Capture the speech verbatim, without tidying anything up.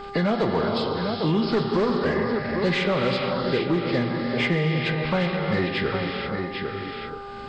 In other words, Luther Burbank has shown us that we can change plant nature.